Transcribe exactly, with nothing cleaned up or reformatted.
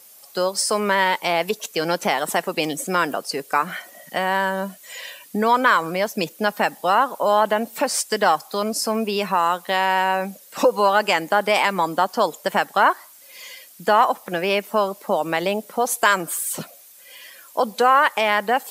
som er viktig å notere seg i forbindelse med Arendalsuka. Nå nærmer vi oss midten av februar, og den første datoen som vi har på vår agenda, det er mandag tolvte februar. Da åpner vi for påmelding på stands. Og da er det